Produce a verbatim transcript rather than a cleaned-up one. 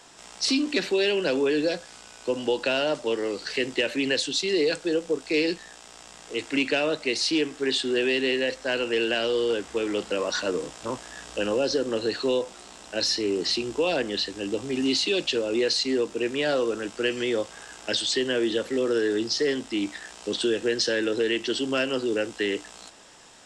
sin que fuera una huelga convocada por gente afín a sus ideas, pero porque él explicaba que siempre su deber era estar del lado del pueblo trabajador, ¿no? Bueno, Bayer nos dejó hace cinco años, en el dos mil dieciocho, había sido premiado con el premio Azucena Villaflor de Vincenti por su defensa de los derechos humanos durante